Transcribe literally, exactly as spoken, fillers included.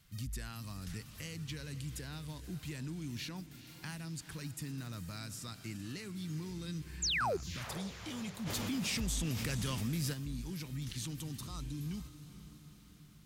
Guitare de Edge à la guitare, au piano et au chant, Adams Clayton à la basse et Larry Mullen à la batterie. Et on écoute une chanson qu'adorent mes amis aujourd'hui qui sont en train de nous